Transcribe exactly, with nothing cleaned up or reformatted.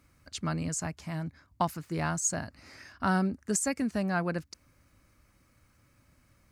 much money as I can off of the asset. Um, the second thing I would have